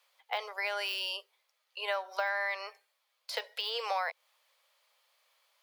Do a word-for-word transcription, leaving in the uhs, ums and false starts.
and really, you know, learn to be more